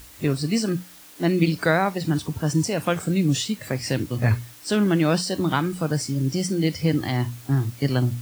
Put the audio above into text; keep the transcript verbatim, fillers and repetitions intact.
jo. Så ligesom man ville gøre, hvis man skulle præsentere folk for ny musik, for eksempel. Ja. Så vil man jo også sætte en ramme for, der siger, at det er sådan lidt hen af uh, et eller andet